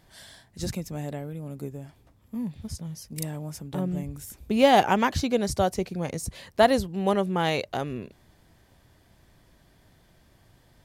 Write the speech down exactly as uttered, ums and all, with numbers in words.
It just came to my head. I really want to go there. Oh, that's nice. Yeah, I want some dumplings. Um, but yeah, I'm actually going to start taking my... Inst- that is one of my... um.